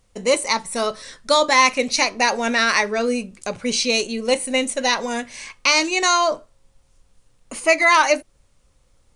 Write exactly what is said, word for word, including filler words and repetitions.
this episode, go back and check that one out. I really appreciate you listening to that one. And, you know, figure out if